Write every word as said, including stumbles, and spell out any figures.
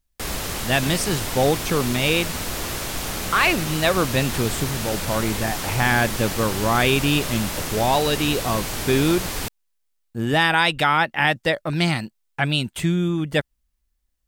that Missus Vulture made. I've never been to a Super Bowl party that had the variety and quality of food that I got at there. Oh, man, I mean, two different